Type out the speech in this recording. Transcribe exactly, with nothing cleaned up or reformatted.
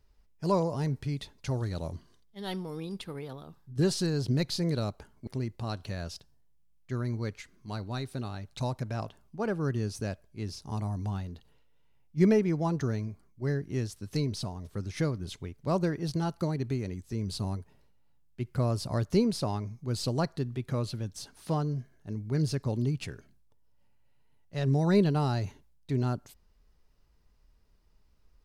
Hello, I'm Pete Torriello. And I'm Maureen Torriello. This is Mixing It Up, weekly podcast, during which my wife and I talk about whatever it is that is on our mind. You may be wondering, where is the theme song for the show this week? Well, there is not going to be any theme song because our theme song was selected because of its fun and whimsical nature. And Maureen and I do not